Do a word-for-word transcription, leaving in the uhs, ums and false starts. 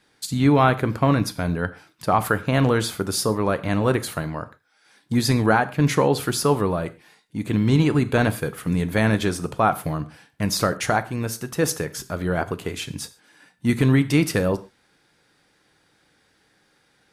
It's a U I components vendor to offer handlers for the Silverlight Analytics Framework. Using R A D controls for Silverlight, you can immediately benefit from the advantages of the platform and start tracking the statistics of your applications. You can read details